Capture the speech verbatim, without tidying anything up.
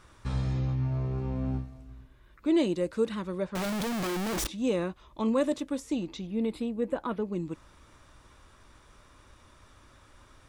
Grenada could have a referendum by next year on whether to proceed to unity with the other Windward.